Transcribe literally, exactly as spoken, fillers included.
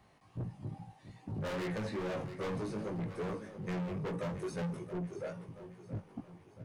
La vieja ciudad pronto se convirtió en un importante centro cultural.